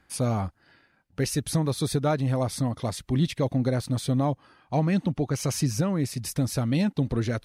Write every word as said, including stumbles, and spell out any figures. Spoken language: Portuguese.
essa percepção da sociedade em relação à classe política, ao Congresso Nacional, aumenta um pouco essa cisão, esse distanciamento, um projeto